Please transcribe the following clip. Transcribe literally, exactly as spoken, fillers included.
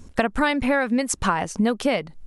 Got a prime pair of mince pies, no kid.